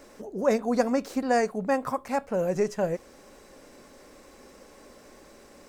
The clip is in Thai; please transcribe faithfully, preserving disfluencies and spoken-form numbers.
กูเองกูยังไม่คิดเลยกูแม่งแค่เผลอเฉยๆ